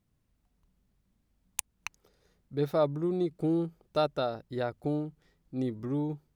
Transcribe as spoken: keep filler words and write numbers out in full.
Befa blu ni kuu tata yakuu ni blu